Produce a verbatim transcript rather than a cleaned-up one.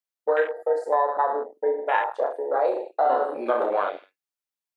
work, first of all, probably bring back Jeffrey Wright. Um, number one.